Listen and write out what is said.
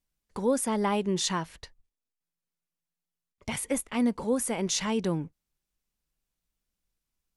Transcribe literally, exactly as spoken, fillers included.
großer Leidenschaft. Das ist eine große Entscheidung.